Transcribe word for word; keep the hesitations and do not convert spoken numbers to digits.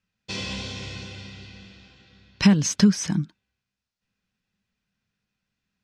Pälstussen.